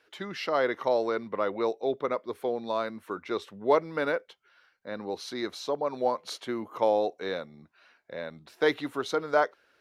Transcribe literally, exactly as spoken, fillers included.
too shy to call in, but I will open up the phone line for just one minute, and we'll see if someone wants to call in. And thank you for sending that